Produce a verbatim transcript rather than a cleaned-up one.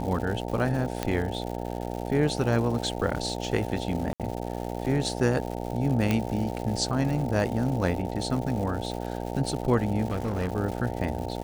orders, but I have fears, fears that I will express, chafe as you may, fears that you may be consigning that young lady to something worse than supporting you by the labor of her hands.